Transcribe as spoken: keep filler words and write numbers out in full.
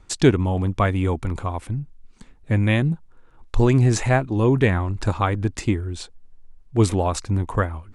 stood a moment by the open coffin, and then, pulling his hat low down to hide the tears, was lost in the crowd.